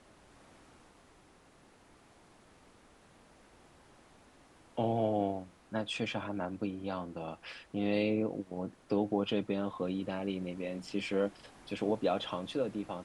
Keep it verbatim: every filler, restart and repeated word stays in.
哦，那确实还蛮不一样的。因为我德国这边和意大利那边，其实就是我比较常去的地方，